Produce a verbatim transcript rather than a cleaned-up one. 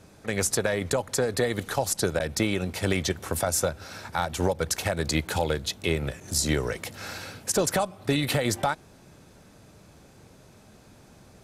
Joining us today, Doctor David Koster, their Dean and Collegiate Professor at Robert Kennedy College in Zurich. Still to come, the U K's back.